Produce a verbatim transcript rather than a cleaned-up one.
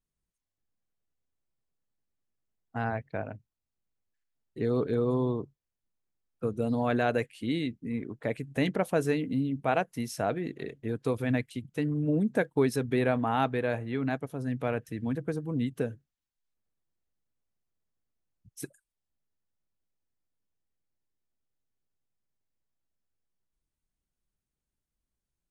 Ah, cara, eu, eu tô dando uma olhada aqui e o que é que tem para fazer em Paraty, sabe? Eu tô vendo aqui que tem muita coisa beira-mar, beira-rio, né, para fazer em Paraty, muita coisa bonita. Se-